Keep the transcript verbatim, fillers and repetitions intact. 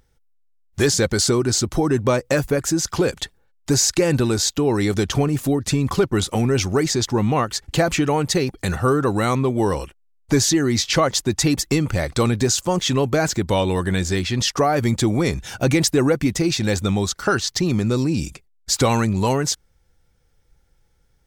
This episode is supported by F X's Clipped, the scandalous story of the twenty fourteen Clippers owner's racist remarks captured on tape and heard around the world. The series charts the tape's impact on a dysfunctional basketball organization striving to win against their reputation as the most cursed team in the league. Starring Lawrence